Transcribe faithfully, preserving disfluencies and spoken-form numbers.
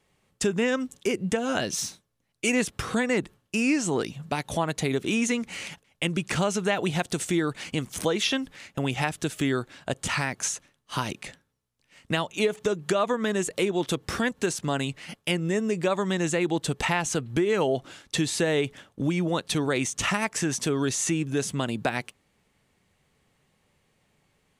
To them, it does. It is printed easily by quantitative easing, and because of that, we have to fear inflation and we have to fear a tax hike. Now, if the government is able to print this money and then the government is able to pass a bill to say we want to raise taxes to receive this money back,